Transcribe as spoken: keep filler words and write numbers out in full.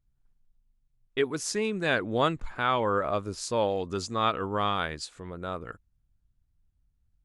It would seem that one power of the soul does not arise from another.